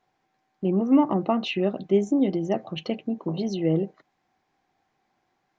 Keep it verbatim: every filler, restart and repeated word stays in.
Les mouvements en peinture désignent des approches techniques ou visuelles.